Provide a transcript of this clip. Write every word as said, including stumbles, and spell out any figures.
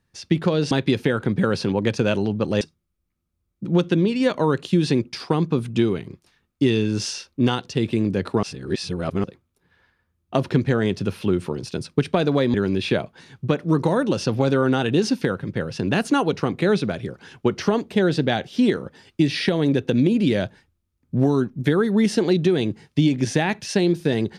It's because it might be a fair comparison. We'll get to that a little bit later. What the media are accusing Trump of doing is not taking the coronavirus seriously, of comparing it to the flu, for instance, which, by the way, are in the show. But regardless of whether or not it is a fair comparison, that's not what Trump cares about here. What Trump cares about here is showing that the media were very recently doing the exact same thing